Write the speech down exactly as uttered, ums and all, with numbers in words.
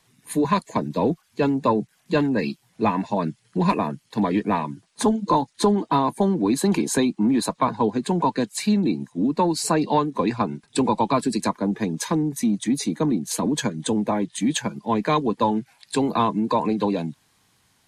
庫克群島、印度、印尼、南韓、烏克蘭同埋越南。中國中亞峰會星期四五月十八號喺中國嘅千年古都西安舉行，中國國家主席習近平親自主持今年首場重大主場外交活動，中亞五國領導人